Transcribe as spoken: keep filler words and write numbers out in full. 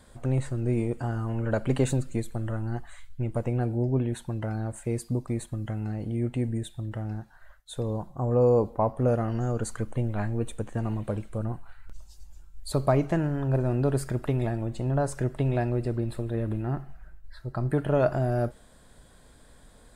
Companies வந்து அவங்களோட அப்ளிகேஷன்ஸ்க்கு use பண்ணுறாங்க. இங்கே பார்த்திங்கன்னா கூகுள் யூஸ் பண்ணுறாங்க, ஃபேஸ்புக் யூஸ் பண்ணுறாங்க, யூடியூப் யூஸ் பண்ணுறாங்க. ஸோ அவ்வளோ பாப்புலரான ஒரு ஸ்கிரிப்டிங் லாங்குவேஜ் பற்றி தான் நம்ம படிக்க போகிறோம். ஸோ பைத்தன்ங்கிறது வந்து ஒரு ஸ்கிரிப்டிங் லாங்குவேஜ். என்னடா ஸ்கிரிப்டிங் லாங்குவேஜ் அப்படின்னு சொல்கிறேன் அப்படின்னா, ஸோ கம்ப்யூட்டர்